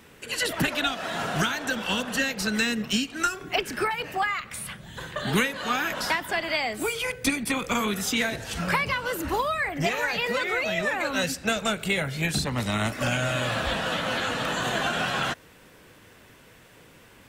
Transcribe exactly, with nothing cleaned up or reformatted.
You're just picking up random objects and then eating them? It's grape wax. Grape wax? That's what it is. What are you doing to... Oh, see, I... Craig, I was bored. They yeah, were in clearly. the green room. Look at this. No, look, here. Here's some of that. Uh...